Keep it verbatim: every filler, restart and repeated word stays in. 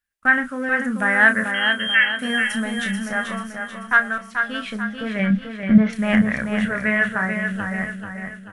Chroniclers and biographers failed to mention several prognostications given in this manner, which were verified in the event.